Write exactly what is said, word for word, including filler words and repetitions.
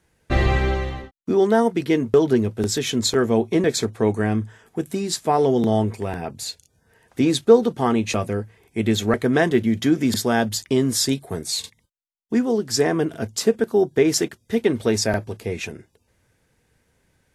We will now begin building a Position Servo Indexer program with these follow-along labs. These build upon each other. It is recommended you do these labs in sequence. We will examine a typical basic pick-and-place application.